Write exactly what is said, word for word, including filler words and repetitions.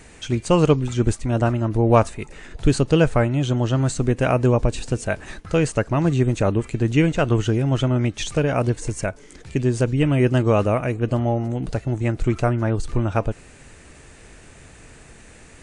Czyli co zrobić, żeby z tymi adami nam było łatwiej. Tu jest o tyle fajnie, że możemy sobie te ady łapać w C C. To jest tak, mamy dziewięć adów, kiedy dziewięć adów żyje, możemy mieć cztery ady w C C. Kiedy zabijemy jednego ada, a jak wiadomo, tak jak mówiłem, trójkami mają wspólne H P